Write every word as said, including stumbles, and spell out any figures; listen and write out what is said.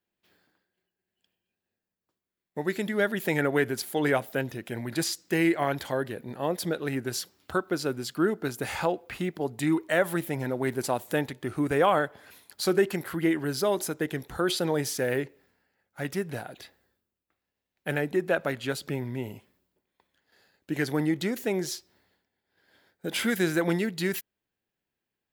Where we can do everything in a way that's fully authentic and we just stay on target. And ultimately, this purpose of this group is to help people do everything in a way that's authentic to who they are so they can create results that they can personally say, I did that. And I did that by just being me. Because when you do things, the truth is that when you do